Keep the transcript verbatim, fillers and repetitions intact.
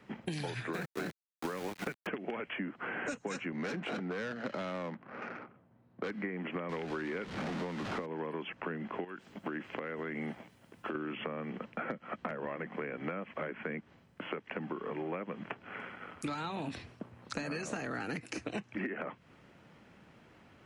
most directly relevant to what you what you mentioned there. Um, that game's not over yet. We're going to Colorado Supreme Court. Brief filing occurs on, ironically enough, I think, September eleventh. Wow. That uh, is ironic. Yeah.